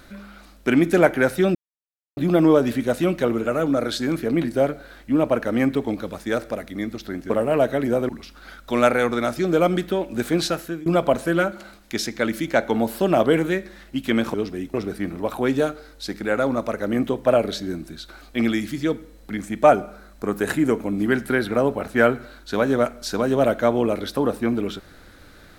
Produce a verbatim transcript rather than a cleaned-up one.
Permite la creación de una nueva edificación que albergará una residencia militar y un aparcamiento con capacidad para quinientos treinta. Mejorará la calidad de los. Con la reordenación del ámbito, Defensa cede una parcela que se califica como zona verde y que mejora los vehículos vecinos. Bajo ella se creará un aparcamiento para residentes. En el edificio principal, protegido con nivel tres grado parcial, se va a llevar, se va a, llevar a cabo la restauración de los